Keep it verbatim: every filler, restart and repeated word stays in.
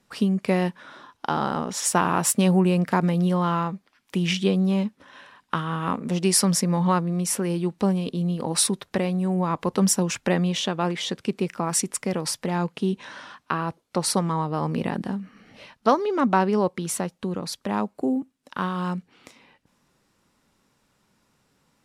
kuchynke sa snehulienka menila týždenne a vždy som si mohla vymyslieť úplne iný osud pre ňu a potom sa už premiešavali všetky tie klasické rozprávky a to som mala veľmi rada. Veľmi ma bavilo písať tú rozprávku a